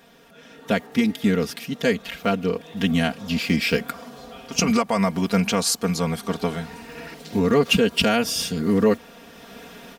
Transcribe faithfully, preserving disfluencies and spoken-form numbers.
tak pięknie rozkwita i trwa do dnia dzisiejszego. To czym dla Pana był ten czas spędzony w Kortowie? Uroczy czas, uroczy